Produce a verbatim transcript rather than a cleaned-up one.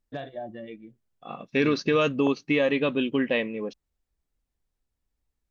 जिम्मेदारी आ जाएगी। हाँ, फिर उसके बाद दोस्ती यारी का बिल्कुल टाइम नहीं बचा।